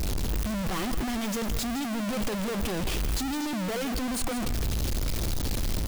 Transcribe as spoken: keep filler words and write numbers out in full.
bank manager ಕಿವಿ ಬುಗ್ಗೆ ತೆಗಿಯೋಕೆ ಕಿವಿಲಿ bell ತೂರಿಸ್ಕೊಂಡು